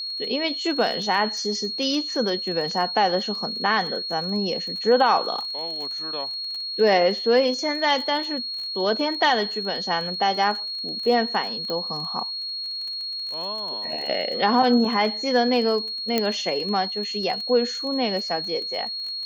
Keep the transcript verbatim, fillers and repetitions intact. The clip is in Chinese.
对，因为剧本杀其实第一次的剧本杀带的是很烂的，咱们也是知道的。哦，我知道。对，所以现在但是昨天带的剧本杀呢，大家普遍反应都很好。哦。对，然后你还记得那个那个谁吗？就是演贵叔那个小姐姐，